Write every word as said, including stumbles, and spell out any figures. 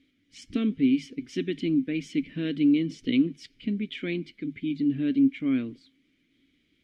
Stumpies exhibiting basic herding instincts can be trained to compete in herding trials.